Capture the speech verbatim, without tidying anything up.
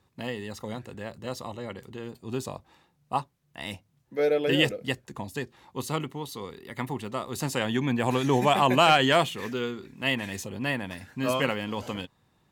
Nej, jag skojar inte. Det, det är så alla gör det. Och, det. och du sa, va? Nej. Vad är det alla det är jät- jättekonstigt. Och så höll du på så, jag kan fortsätta. Och sen sa jag, jo men jag lovar, alla gör så. Och du, nej, nej, nej, sa du. Nej, nej, nej. Nu ja. spelar vi en låt om mig.